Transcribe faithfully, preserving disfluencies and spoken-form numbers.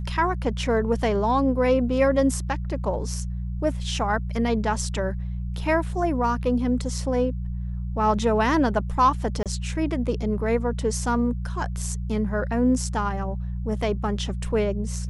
caricatured with a long gray beard and spectacles, with Sharp in a duster, carefully rocking him to sleep, while Joanna the prophetess treated the engraver to some cuts in her own style with a bunch of twigs.